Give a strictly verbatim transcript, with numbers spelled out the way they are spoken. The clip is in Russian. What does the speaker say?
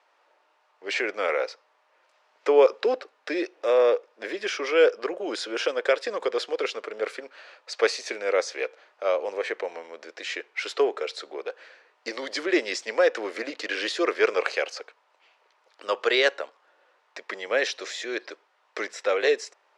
в очередной раз, то тут ты э, видишь уже другую совершенно картину, когда смотришь, например, фильм «Спасительный рассвет». Э, он вообще, по-моему, две тысячи шестого, кажется, года. И на удивление снимает его великий режиссер Вернер Херцог. Но при этом ты понимаешь, что все это представляется